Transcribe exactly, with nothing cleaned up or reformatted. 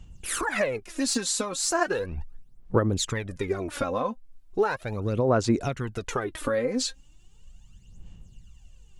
"Frank, this is so sudden," remonstrated the young fellow, laughing a little as he uttered the trite phrase.